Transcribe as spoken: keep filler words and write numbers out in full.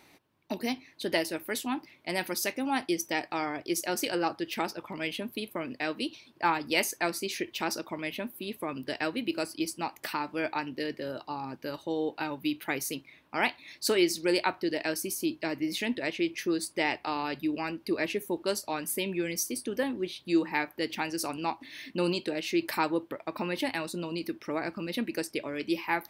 Okay, so that's the first one. And then for second one is that uh, is L C allowed to charge a confirmation fee from L V? Uh, yes, L C should charge a confirmation fee from the L V because it's not covered under the uh, the whole L V pricing. Alright, so it's really up to the L C uh, decision to actually choose that uh, you want to actually focus on same university student, which you have the chances of not no need to actually cover accommodation and also no need to provide accommodation because they already have